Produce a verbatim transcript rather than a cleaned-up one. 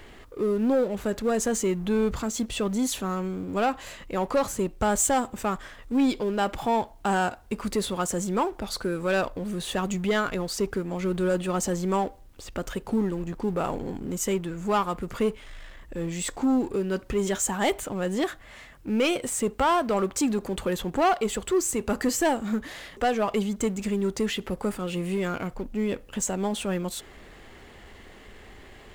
Euh, non, en fait, ouais, ça c'est deux principes sur dix, enfin, voilà, et encore, c'est pas ça, enfin, oui, on apprend à écouter son rassasiement, parce que, voilà, on veut se faire du bien, et on sait que manger au-delà du rassasiement, c'est pas très cool, donc du coup, bah, on essaye de voir à peu près euh, jusqu'où euh, notre plaisir s'arrête, on va dire, mais c'est pas dans l'optique de contrôler son poids, et surtout, c'est pas que ça, pas genre éviter de grignoter ou je sais pas quoi, enfin, j'ai vu un, un contenu récemment sur les mensonges.